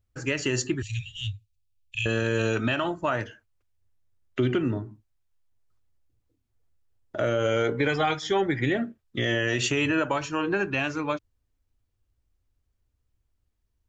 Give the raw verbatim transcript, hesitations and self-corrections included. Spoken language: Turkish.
Gerçi eski bir film. Ee, Man on Fire. Duydun mu? Ee, biraz aksiyon bir film. Ee, şeyde de başrolünde de Denzel Washington.